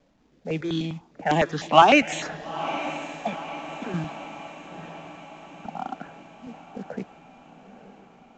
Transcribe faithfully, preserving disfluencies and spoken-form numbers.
Maybe can I have the slides?